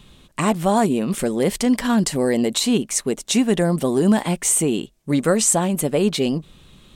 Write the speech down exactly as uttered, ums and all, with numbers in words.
Add volume for lift and contour in the cheeks with Juvederm Voluma X C. Reverse signs of aging